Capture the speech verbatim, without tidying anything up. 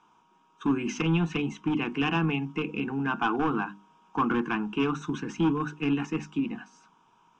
Su diseño se inspira claramente en una pagoda, con retranqueos sucesivos en las esquinas.